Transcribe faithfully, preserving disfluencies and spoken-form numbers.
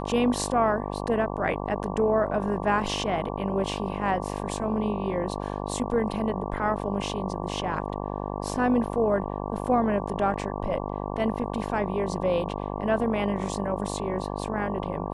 James Starr stood upright at the door of the vast shed in which he had, for so many years, superintended the powerful machines of the shaft. Simon Ford, the foreman of the Dochart pit, then fifty-five years of age, and other managers and overseers surrounded him,